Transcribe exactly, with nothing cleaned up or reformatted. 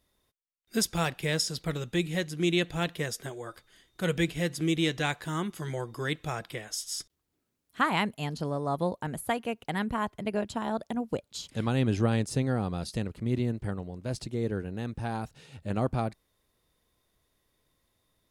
This podcast is part of the Big Heads Media Podcast Network. Go to big heads media dot com for more great podcasts. Hi, I'm Angela Lovell. I'm a psychic, an empath, indigo child, and a witch. And my name is Ryan Singer. I'm a stand-up comedian, paranormal investigator, and an empath. And our podcast...